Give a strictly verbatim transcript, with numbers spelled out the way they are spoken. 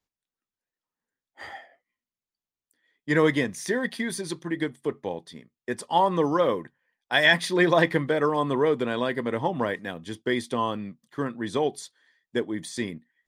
You know, again, Syracuse is a pretty good football team. It's on the road. I actually like them better on the road than I like them at home right now, just based on current results that we've seen.